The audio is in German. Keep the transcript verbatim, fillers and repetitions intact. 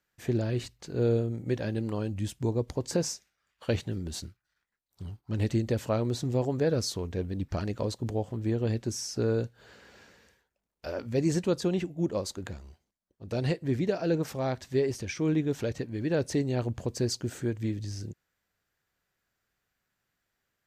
vielleicht äh, mit einem neuen Duisburger Prozess rechnen müssen. Ja, man hätte hinterfragen müssen, warum wäre das so? Denn wenn die Panik ausgebrochen wäre, hätte es äh, äh, wäre die Situation nicht gut ausgegangen. Und dann hätten wir wieder alle gefragt, wer ist der Schuldige? Vielleicht hätten wir wieder zehn Jahre Prozess geführt, wie diesen